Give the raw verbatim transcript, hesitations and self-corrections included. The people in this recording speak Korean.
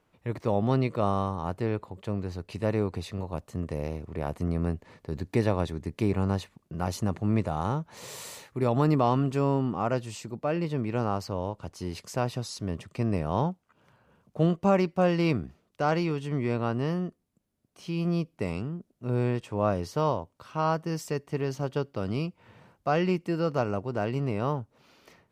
이렇게 또 어머니가 아들 걱정돼서 기다리고 계신 것 같은데 우리 아드님은 또 늦게 자가지고 늦게 일어나시나 봅니다. 우리 어머니 마음 좀 알아주시고 빨리 좀 일어나서 같이 식사하셨으면 좋겠네요. 공팔이팔 님, 딸이 요즘 유행하는 티니땡을 좋아해서 카드 세트를 사줬더니 빨리 뜯어달라고 난리네요.